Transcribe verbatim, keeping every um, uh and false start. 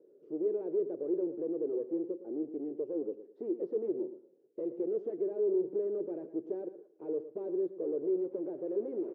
subiera la dieta por ir a un pleno de novecientos a mil quinientos euros. Sí, ese mismo. El que no se ha quedado en un pleno para escuchar a los padres con los niños con cáncer, el mismo.